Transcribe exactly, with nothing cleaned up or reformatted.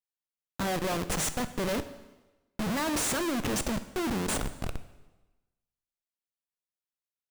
I have long suspected it. You have some interest in foodies.